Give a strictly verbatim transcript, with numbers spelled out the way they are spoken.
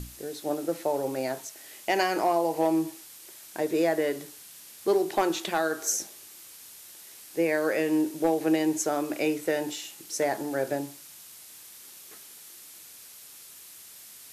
There's one of the photo mats. And on all of them, I've added little punched hearts there and woven in some eighth inch satin ribbon.